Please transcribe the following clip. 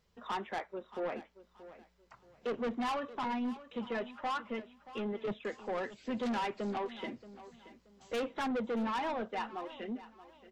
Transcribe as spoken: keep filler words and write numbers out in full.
contract was void. It was now assigned to Judge Crockett in the district court, who denied the motion. Based on the denial of that motion,